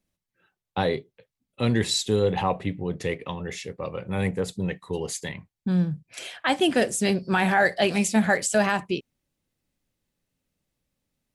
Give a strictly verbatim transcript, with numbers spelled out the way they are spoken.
I understood how people would take ownership of it. And I think that's been the coolest thing. Hmm. I think it's my heart, like makes my heart so happy